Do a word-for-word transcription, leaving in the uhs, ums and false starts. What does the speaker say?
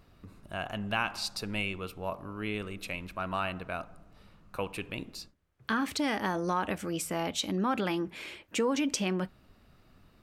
Uh, and that, to me, was what really changed my mind about cultured meat. After a lot of research and modelling, George and Tim were